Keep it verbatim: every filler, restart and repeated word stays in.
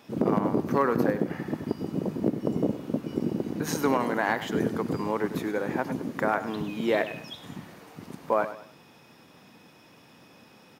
um, prototype. This is the one I'm going to actually hook up the motor to that I haven't gotten yet, but